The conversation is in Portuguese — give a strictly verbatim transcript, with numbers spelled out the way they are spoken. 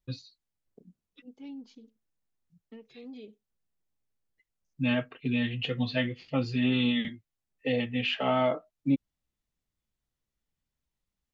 Entendi, entendi. né? Porque daí a gente já consegue fazer, é, deixar